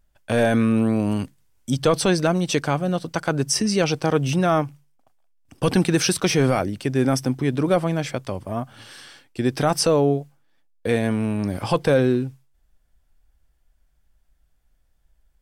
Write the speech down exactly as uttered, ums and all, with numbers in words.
I to, co jest dla mnie ciekawe, no to taka decyzja, że ta rodzina po tym, kiedy wszystko się wali, kiedy następuje druga wojna światowa, kiedy tracą um, hotel